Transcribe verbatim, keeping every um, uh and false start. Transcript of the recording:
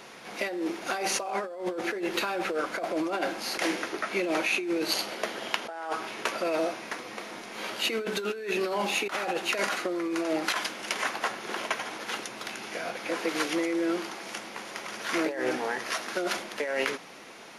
And I saw her over a period of time for a couple months. And, you know, she was, wow. Uh, she was delusional. She had a check from, uh, God, I can't think of his name now. Barrymore. Huh? Barry.